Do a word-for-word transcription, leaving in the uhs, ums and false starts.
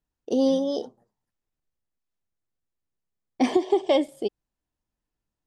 Y sí.